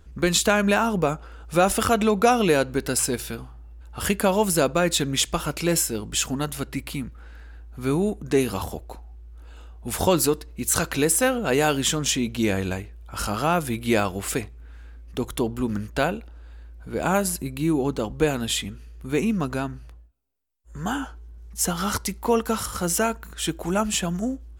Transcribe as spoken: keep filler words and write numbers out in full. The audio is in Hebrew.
בין שתיים לארבע, ואף אחד לא גר ליד בית הספר. הכי קרוב זה הבית של משפחת לסר בשכונת ותיקים, והוא די רחוק. ובכל זאת, יצחק לסר היה הראשון שהגיע אליי. אחריו הגיע הרופא, דוקטור בלומנטל, ואז הגיעו עוד הרבה אנשים, ואמא גם. מה? צרחתי כל כך חזק שכולם שמעו?